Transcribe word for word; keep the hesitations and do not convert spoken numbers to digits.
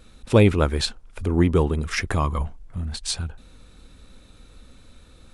Flav levies for the rebuilding of Chicago, Ernest said.